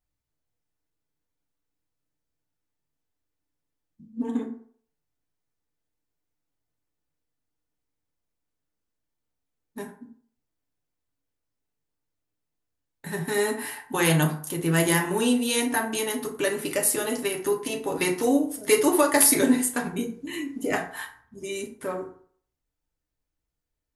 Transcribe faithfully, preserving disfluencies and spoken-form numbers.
Bueno, que te vaya muy bien también en tus planificaciones de tu tipo, de tu, de tus vacaciones también. Ya, listo.